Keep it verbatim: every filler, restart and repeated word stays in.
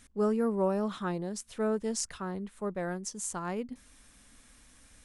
Will your Royal Highness throw this kind forbearance aside?